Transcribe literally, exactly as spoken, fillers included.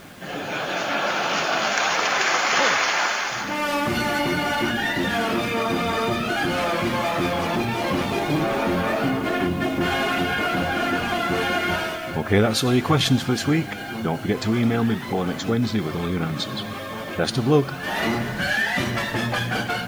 Okay, that's all your questions for this week. Don't forget to email me before next Wednesday with all your answers. Best of luck.